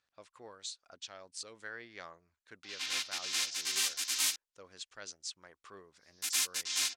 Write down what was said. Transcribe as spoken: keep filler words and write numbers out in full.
Of course, a child so very young could be of no value as a leader, though his presence might prove an inspiration.